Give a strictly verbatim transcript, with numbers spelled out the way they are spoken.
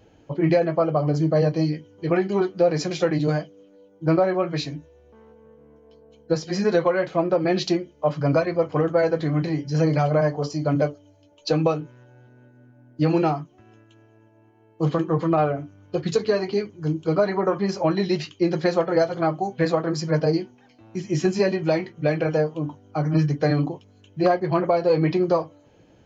Of India, Nepal, Bangladesh में पाए जाते हैं। According to the recent study जो है Ganga river basin, the species recorded from the main stream of Ganga river followed by the tributary, जैसा कि घाघरा है, कोसी, गंडक, चंबल, यमुना, रूपनारायण। तो फीचर क्या है देखिए, Ganga river dolphin only live in the fresh water, याद रखना आपको, फ्रेश वाटर में सिर्फ रहता है ये। इस एसेंशियली ब्लाइंड ब्लाइंड रहता है, आंख में दिखता है उनको। They have been Hunt by the emitting the